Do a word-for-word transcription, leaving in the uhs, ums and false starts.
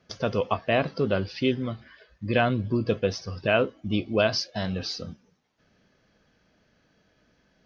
È stato aperto dal film Grand Budapest Hotel di Wes Anderson.